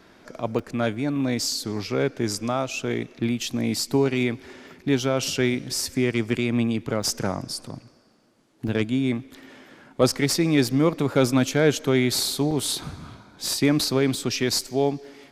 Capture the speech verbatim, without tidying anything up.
обыкновенный сюжет из нашей личной истории, лежащей в сфере времени и пространства. Дорогие, воскресение из мертвых означает, что Иисус всем своим существом